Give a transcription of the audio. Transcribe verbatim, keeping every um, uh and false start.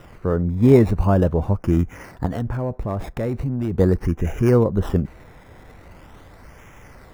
from years of high-level hockey, and Empower Plus gave him the ability to heal the symptoms